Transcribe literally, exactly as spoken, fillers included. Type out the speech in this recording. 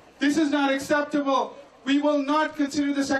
This is not acceptable. We will not consider this